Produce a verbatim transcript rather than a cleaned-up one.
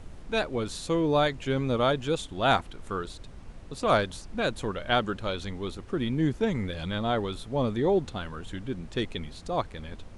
That was so like Jim that I just laughed at first. Besides, that sort of advertising was a pretty new thing then, and I was one of the old-timers who didn't take any stock in it.